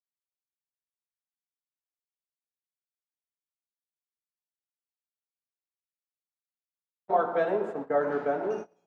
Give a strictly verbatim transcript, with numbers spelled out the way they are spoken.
Mark Benning from Gardner Bender.